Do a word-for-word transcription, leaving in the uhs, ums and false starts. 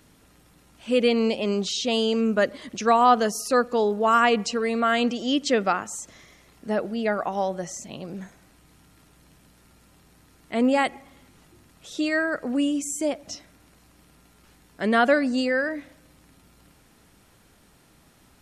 hidden in shame, but draw the circle wide to remind each of us that we are all the same. And yet, here we sit. Another year,